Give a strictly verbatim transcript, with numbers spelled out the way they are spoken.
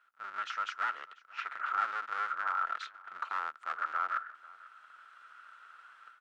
Mistress Rabbit, she could hardly believe her eyes, and called for her daughter.